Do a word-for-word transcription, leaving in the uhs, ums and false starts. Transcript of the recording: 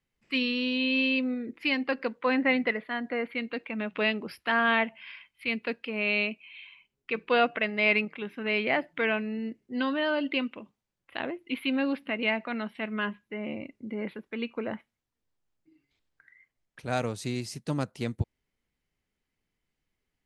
Sí, mm, siento que pueden ser interesantes, siento que me pueden gustar, siento que, que puedo aprender incluso de ellas, pero n- no me he dado el tiempo, ¿sabes? Y sí me gustaría conocer más de, de esas películas. Claro, sí, sí toma tiempo.